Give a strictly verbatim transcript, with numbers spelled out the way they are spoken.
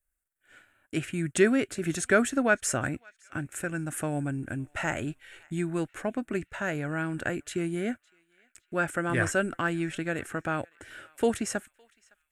If you do it, if you just go to the website and fill in the form and, and pay, you will probably pay around eighty a year. Where from Amazon, yeah. I usually get it for about forty-seven